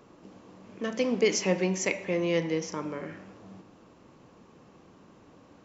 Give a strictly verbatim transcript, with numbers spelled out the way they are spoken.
nothing beats having Saag Paneer in the summer